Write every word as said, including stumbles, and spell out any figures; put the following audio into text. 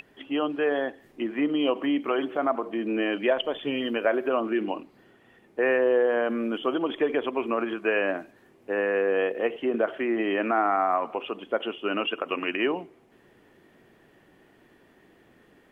Ισχύονται οι δήμοι οι οποίοι προήλθαν από τη διάσπαση μεγαλύτερων δήμων. Ε, στο Δήμο της Κέρκυρας, όπως γνωρίζετε, ε, έχει ενταχθεί ένα ποσό της τάξης του ενός εκατομμυρίου.